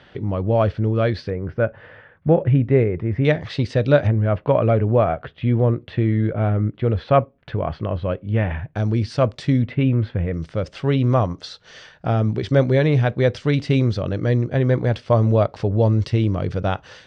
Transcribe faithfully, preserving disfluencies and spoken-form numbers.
my wife and all those things, that what he did is he actually said, look, Henry, I've got a load of work. Do you want to um, do you want to sub to us? And I was like, yeah. And we subbed two teams for him for three months, um, which meant we only had we had three teams on. It only meant we had to find work for one team over that